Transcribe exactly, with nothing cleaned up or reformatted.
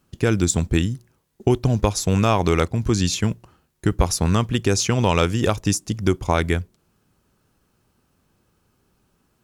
de son pays, autant par son art de la composition que par son implication dans la vie artistique de Prague.